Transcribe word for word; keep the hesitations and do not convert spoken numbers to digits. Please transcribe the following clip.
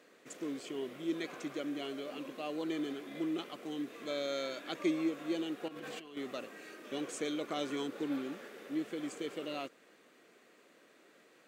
exposition bii nekk ci Diamniadio en tout cas wane na ne mun na accueillir yeneen compétition yu bare donc c'est l'occasion pour ñun ñu féliciter fédération